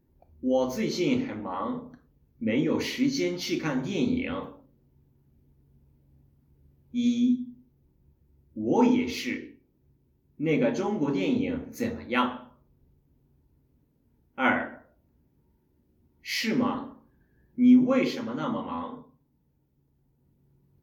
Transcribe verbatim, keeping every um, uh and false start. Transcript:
我最近很忙，没有时间去看电影。一，我也是，那个中国电影怎么样？二，是吗？你为什么那么忙？